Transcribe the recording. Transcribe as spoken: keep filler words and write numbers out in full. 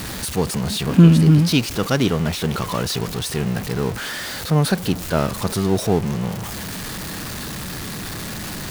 スポーツの仕事をしていて、うんうん、地域とかでいろんな人に関わる仕事をしてるんだけど、そのさっき言った活動ホームの